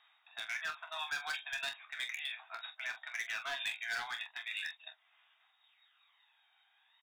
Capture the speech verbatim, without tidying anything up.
Сохранился новыми мощными натисками кризиса, всплеском региональной и мировой нестабильности.